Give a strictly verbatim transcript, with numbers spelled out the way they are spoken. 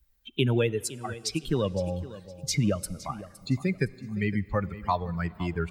in a way that's articulable to the ultimate buyer. Do you think that maybe part of the problem might be there's